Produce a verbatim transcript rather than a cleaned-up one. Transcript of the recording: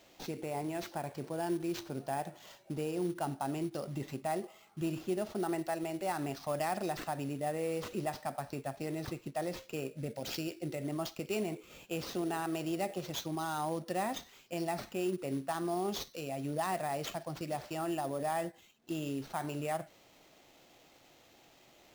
siete años para que puedan disfrutar de un campamento digital dirigido fundamentalmente a mejorar las habilidades y las capacitaciones digitales que de por sí entendemos que tienen. Es una medida que se suma a otras en las que intentamos eh, ayudar a esa conciliación laboral y familiar.